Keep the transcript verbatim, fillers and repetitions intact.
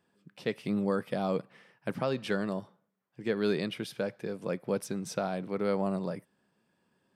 kicking workout, I'd probably journal. I'd get really introspective, like what's inside? What do I want to like